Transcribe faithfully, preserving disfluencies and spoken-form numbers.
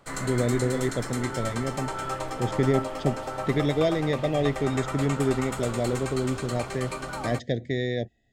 जो वैलिड होगा वही पर्सन की कराएंगे अपन। तो उसके लिए सब टिकट लगवा लेंगे अपन और एक लिस्ट भी उनको दे देंगे क्लब वालों को, तो वो भी हिसाब से मैच करके